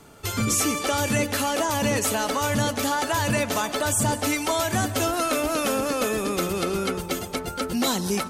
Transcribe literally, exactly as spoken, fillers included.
शीतरे खरारे श्रावण धारारे बाट साथी मोर तू मालिक